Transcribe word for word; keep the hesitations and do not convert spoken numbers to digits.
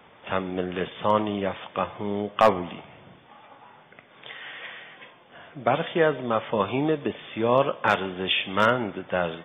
تم من لسانی یفقهوا قولی. برخی از مفاهیم بسیار ارزشمند در